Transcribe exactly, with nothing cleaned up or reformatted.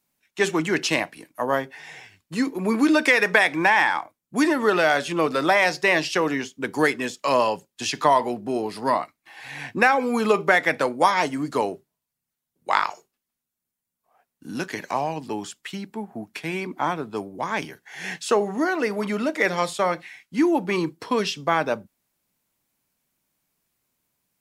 Guess what? You're a champion, all right? You when we look at it back now, we didn't realize, you know, the Last Dance showed us the greatness of the Chicago Bulls run. Now when we look back at the why, we go, wow. Look at all those people who came out of the wire. So really, when you look at Hassan, you were being pushed by the